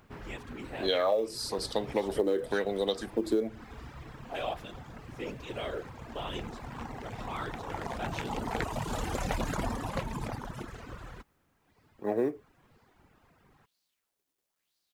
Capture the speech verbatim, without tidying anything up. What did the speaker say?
Ja, das, das kommt, glaube ich, von der Erklärung relativ gut hin. I often think in our mind, our heart, our affection. Mhm.